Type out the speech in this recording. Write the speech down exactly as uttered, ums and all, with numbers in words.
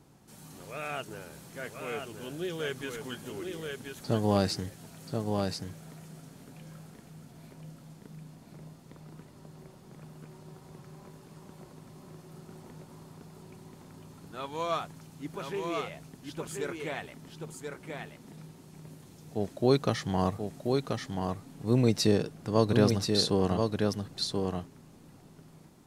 Ладно, какое Ладно, тут унылое бескультурье. Согласен, согласен. Ну вот, и поживее, ну вот, чтоб сверкали, чтоб сверкали. Какой кошмар, какой кошмар. Вымойте два грязных Вымойте писсуара, два грязных писсуара.